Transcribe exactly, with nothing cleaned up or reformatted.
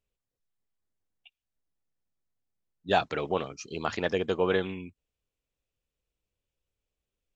Ya, pero bueno, imagínate que te cobren